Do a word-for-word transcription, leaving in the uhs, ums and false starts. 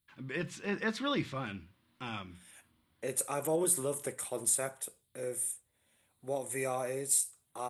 It's it, it's really fun. Um, It's I've always loved the concept of what V R is.